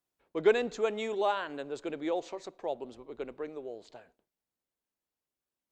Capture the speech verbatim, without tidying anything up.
We're going into a new land, and there's going to be all sorts of problems, but we're going to bring the walls down.